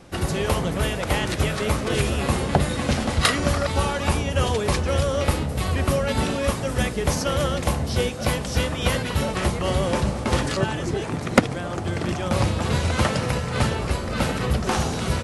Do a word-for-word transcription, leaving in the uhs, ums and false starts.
Till the Atlantic had to get me clean. We were a party and always drunk. Before I knew it, the wreckage sunk. Shake, trip, shimmy, and we took it bump. Everybody's making to the ground derby jump.